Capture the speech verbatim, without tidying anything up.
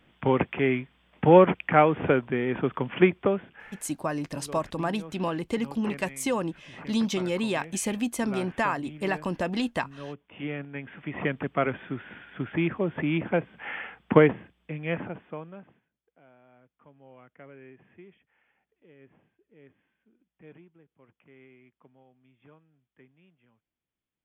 porque por causa de esos conflictos, quali il trasporto marittimo, le telecomunicazioni, l'ingegneria, i servizi ambientali e la contabilità, no tienen suficiente para sus, sus hijos y hijas, pues en esas zonas, uh, como acaba de decir, es, es terrible porque como un millón de niños